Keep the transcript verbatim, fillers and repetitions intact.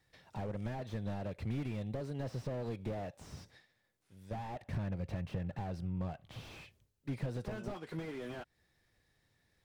I would imagine that a comedian doesn't necessarily get that kind of attention as much because it depends on the comedian. Yeah.